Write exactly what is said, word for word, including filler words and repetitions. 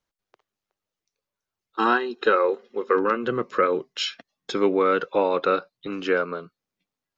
I go with a random approach to the word order in German.